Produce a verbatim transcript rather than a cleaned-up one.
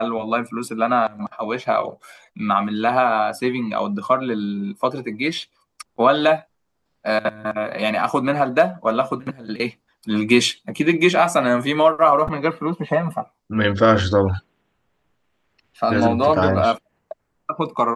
هل والله الفلوس اللي انا محوشها او معمل لها سيفنج او ادخار لفتره الجيش، ولا آه يعني اخد منها لده ولا اخد منها لايه للجيش؟ اكيد الجيش احسن. انا في مره هروح من غير فلوس مش هينفع. ما ينفعش طبعا. لازم فالموضوع بيبقى تتعايش. اخد قرارات